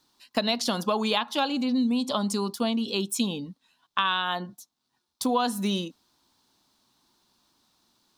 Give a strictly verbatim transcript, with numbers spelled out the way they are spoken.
connections, but we actually didn't meet until twenty eighteen. And towards the